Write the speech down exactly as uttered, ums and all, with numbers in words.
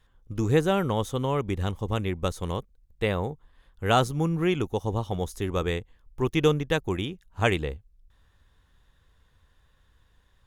দুহেজাৰ ন চনৰ বিধানসভা নিৰ্বাচনত তেওঁ ৰাজমুন্দ্ৰী লোকসভা সমষ্টিৰ বাবে প্ৰতিদ্বন্দ্বিতা কৰি হাৰিলে।